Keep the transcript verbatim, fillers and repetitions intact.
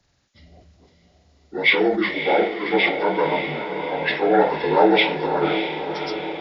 La seu episcopal és la ciutat d'Anagni, on es troba la catedral de Santa Maria.